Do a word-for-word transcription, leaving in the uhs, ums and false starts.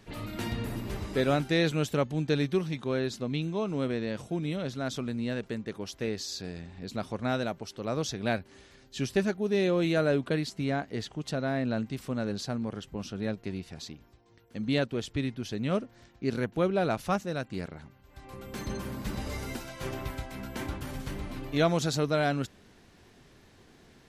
Pero antes, nuestro apunte litúrgico es domingo, nueve de junio, es la solemnidad de Pentecostés, eh, es la jornada del apostolado seglar. Si usted acude hoy a la Eucaristía, escuchará en la antífona del Salmo responsorial que dice así: envía tu Espíritu, Señor, y repuebla la faz de la tierra. Y vamos a saludar a nuestro...